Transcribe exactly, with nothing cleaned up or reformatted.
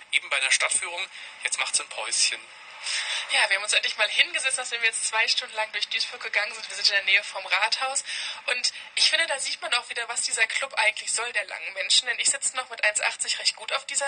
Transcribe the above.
eben bei einer Stadtführung, jetzt macht's ein Päuschen. Ja, wir haben uns endlich mal hingesetzt, nachdem wir jetzt zwei Stunden lang durch Duisburg gegangen sind. Wir sind in der Nähe vom Rathaus und ich finde, da sieht man auch wieder, was dieser Club eigentlich soll, der langen Menschen. Denn ich sitze noch mit eins achtzig recht gut auf dieser